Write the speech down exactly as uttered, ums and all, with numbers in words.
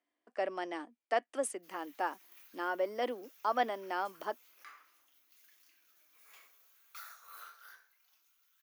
ಕರ್ಮನ ತತ್ವ ಸಿದ್ಧಾಂತ ನಾವೆಲ್ಲರೂ ಅವನನ್ನ ಭಕ್